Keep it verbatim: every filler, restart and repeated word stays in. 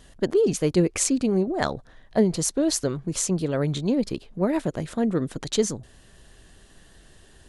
but these they do exceedingly well, and intersperse them with singular ingenuity wherever they find room for the chisel.